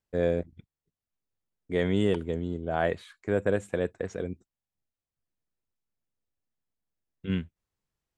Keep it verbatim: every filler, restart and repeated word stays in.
آه، جميل جميل، عايش كده. تلاتة تلاتة، اسأل انت. امم